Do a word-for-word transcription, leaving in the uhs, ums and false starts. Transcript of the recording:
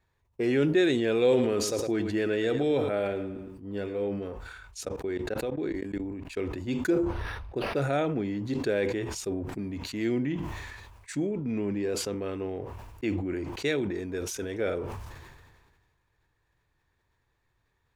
e yontere ñalawma sappo e jeena yaɓo ha ñalawma sappo e tataɓo e lewru colte hikka ko saha mo yejjitake sabu pundi kewdi cuuɗnodi asamano e gure kewɗe e nder Sénégal.